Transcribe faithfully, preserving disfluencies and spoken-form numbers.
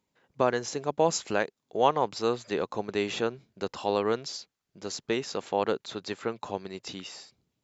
But in Singapore's flag, one observes the accommodation, the tolerance, the space afforded to different communities.